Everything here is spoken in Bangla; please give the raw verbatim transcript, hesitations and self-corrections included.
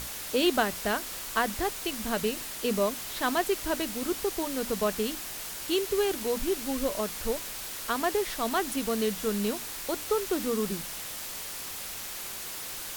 এই বার্তা আধ্যাত্মিকভাবে এবং সামাজিকভাবে গুরুত্বপূর্ণ তো বটেই, কিন্তু এর গভীর গূঢ় অর্থ আমাদের সমাজ জীবনের জন্যেও অত্যন্ত জরুরি।